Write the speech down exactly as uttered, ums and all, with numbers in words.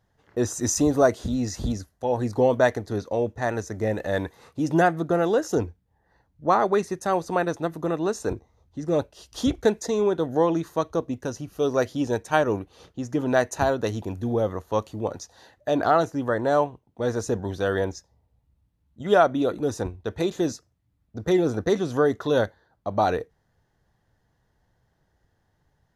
It's, it seems like he's he's well, he's going back into his own patterns again, and he's never gonna listen. Why waste your time with somebody that's never gonna listen? He's gonna keep continuing to royally fuck up because he feels like he's entitled. He's given that title that he can do whatever the fuck he wants. And honestly, right now, as I said, Bruce Arians, you gotta be listen. The Patriots, the Patriots, the Patriots, very clear about it.